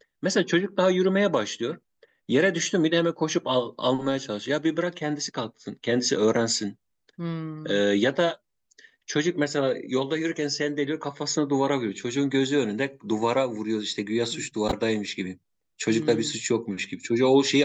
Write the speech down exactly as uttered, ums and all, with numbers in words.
Mesela çocuk daha yürümeye başlıyor. Yere düştü mü de hemen koşup al- almaya çalışıyor. Ya bir bırak kendisi kalksın, kendisi öğrensin. Ee, Hmm. Ya da çocuk mesela yolda yürürken sendeliyor, kafasını duvara vuruyor. Çocuğun gözü önünde duvara vuruyor, işte güya suç duvardaymış gibi. Çocukta bir Hmm. suç yokmuş gibi. Çocuğa o şeyi